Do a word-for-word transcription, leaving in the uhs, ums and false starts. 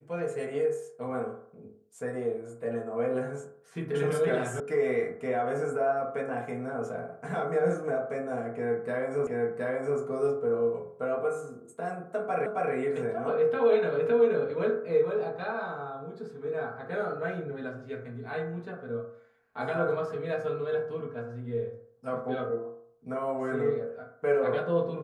Tipo de series, o bueno, series, telenovelas Sí, telenovelas. chuscas que, que a veces da pena ajena, o sea, a mí a veces me da pena que, que hagan esos, que, que hagan esas cosas, pero, pero pues están, están para reírse, Está, ¿no? está bueno, está bueno. Igual, eh, igual acá mucho se mira. Acá no, no hay novelas así argentinas. Hay muchas, pero acá lo que más Ajá, se mira son novelas turcas, así que es peor. tampoco. No, Sí, bueno, a- acá pero... todo turco.